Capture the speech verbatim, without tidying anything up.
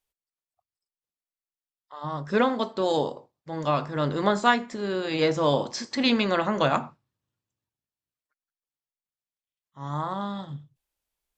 아, 그런 것도 뭔가 그런 음원 사이트에서 스트리밍을 한 거야? 아,